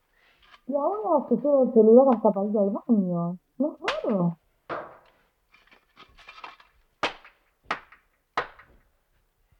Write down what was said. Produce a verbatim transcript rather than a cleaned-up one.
Y ahora que todo el celular hasta para ir al baño. ¿No es raro?